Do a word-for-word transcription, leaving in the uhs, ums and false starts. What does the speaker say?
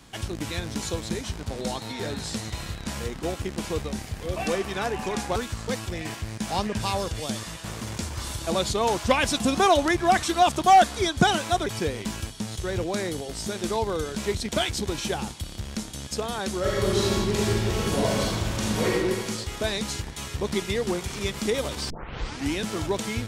The Gannon Association in Milwaukee as a goalkeeper for the Old Wave United coach very quickly on the power play. L S O drives it to the middle, redirection off the mark. Ian Bennett, another take. Straight away, we'll send it over. J C Banks with a shot. Time, regular. Banks looking near wing, Ian Kalis. Ian, the rookie,